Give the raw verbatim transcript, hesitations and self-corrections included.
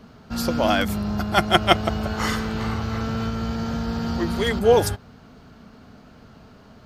survive. we, we was